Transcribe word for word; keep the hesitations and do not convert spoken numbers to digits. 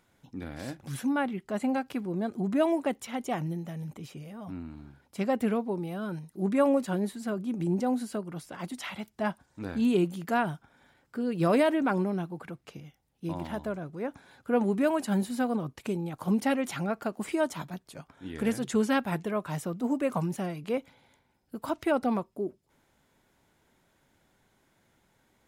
네. 무슨 말일까 생각해보면 우병우같이 하지 않는다는 뜻이에요. 음. 제가 들어보면 우병우 전 수석이 민정수석으로서 아주 잘했다. 네. 이 얘기가 그 여야를 막론하고 그렇게 얘기를 어. 하더라고요. 그럼 우병우 전 수석은 어떻게 했냐. 검찰을 장악하고 휘어잡았죠. 예. 그래서 조사받으러 가서도 후배 검사에게 커피 얻어먹고